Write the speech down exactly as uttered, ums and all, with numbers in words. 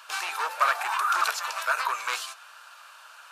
Tigo para que tú puedas comprar con México.